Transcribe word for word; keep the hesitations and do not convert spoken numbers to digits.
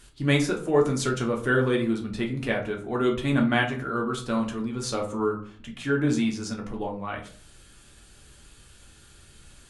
He may set forth in search of a fair lady who has been taken captive, or to obtain a magic herb or stone to relieve a sufferer, to cure diseases and to prolong life.